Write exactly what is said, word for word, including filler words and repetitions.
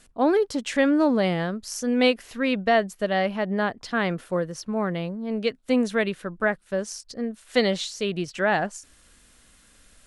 only to trim the lamps and make three beds that I had not time for this morning, and get things ready for breakfast, and finish Sadie's dress.